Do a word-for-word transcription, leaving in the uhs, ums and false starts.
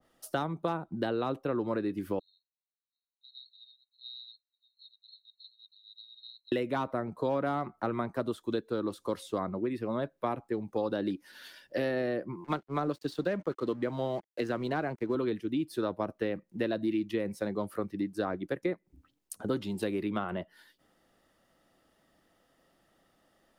stampa, dall'altra l'umore dei tifosi. Legata ancora al mancato scudetto dello scorso anno, quindi secondo me parte un po' da lì, eh, ma, ma allo stesso tempo ecco, dobbiamo esaminare anche quello che è il giudizio da parte della dirigenza nei confronti di Inzaghi, perché ad oggi Inzaghi rimane